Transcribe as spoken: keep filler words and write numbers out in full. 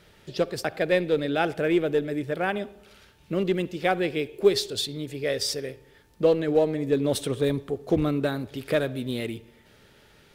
ciò che sta accadendo nell'altra riva del Mediterraneo, non dimenticate che questo significa essere donne e uomini del nostro tempo, comandanti, carabinieri,